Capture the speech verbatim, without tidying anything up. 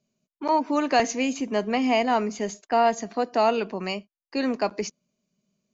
Muu hulgas viisid nad mehe elamisest kaasa fotoalbumi külmkapist.